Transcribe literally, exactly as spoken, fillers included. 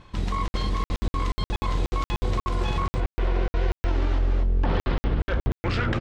Мужик,